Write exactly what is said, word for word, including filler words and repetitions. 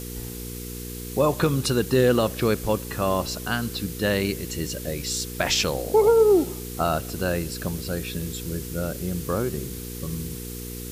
Welcome to the Dear Lovejoy podcast, and today it is a special. Uh, today's conversation is with uh, Ian Brodie from